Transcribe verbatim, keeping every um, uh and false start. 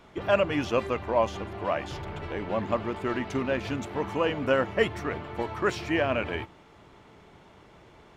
enemies of the cross of Christ. Today, one hundred thirty-two nations proclaim their hatred for Christianity.